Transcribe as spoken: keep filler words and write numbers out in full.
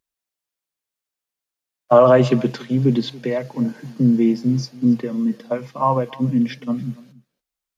Zahlreiche Betriebe des Berg- und Hüttenwesens und der Metallverarbeitung entstanden.